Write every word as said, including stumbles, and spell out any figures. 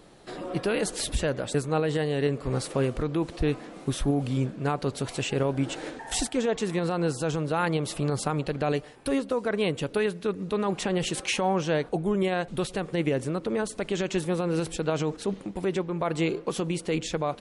I to jest sprzedaż, znalezienie rynku na swoje produkty, usługi, na to, co chce się robić. Wszystkie rzeczy związane z zarządzaniem, z finansami i tak dalej, to jest do ogarnięcia, to jest do, do nauczenia się z książek, ogólnie dostępnej wiedzy. Natomiast takie rzeczy związane ze sprzedażą są, powiedziałbym, bardziej osobiste i trzeba